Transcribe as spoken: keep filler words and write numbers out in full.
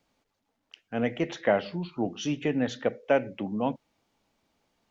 En aquests casos, l'oxigen és captat d'un òxid de clor.